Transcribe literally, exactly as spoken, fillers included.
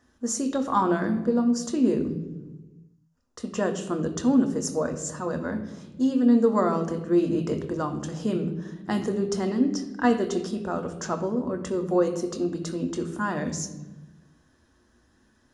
The seat of honor belongs to you." To judge from the tone of his voice, however, even in the world it really did belong to him, and the lieutenant, either to keep out of trouble or to avoid sitting between two friars,